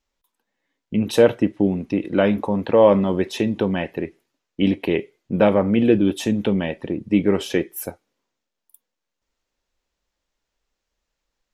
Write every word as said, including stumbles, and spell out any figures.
In certi punti la incontrò a novecento metri, il che dava milleduecento metri di grossezza.